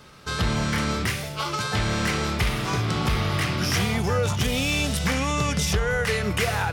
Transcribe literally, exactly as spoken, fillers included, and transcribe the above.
She wears jeans, boots, shirt, and got